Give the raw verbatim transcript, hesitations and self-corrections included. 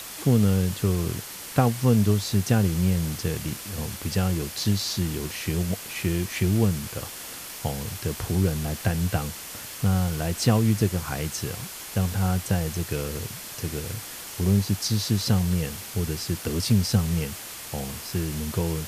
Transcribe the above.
父呢，就大部分都是家里面这里哦比较有知识、有学学学问的哦的仆人来担当，那来教育这个孩子哦，让他在这个这个无论是知识上面或者是德性上面哦，是能够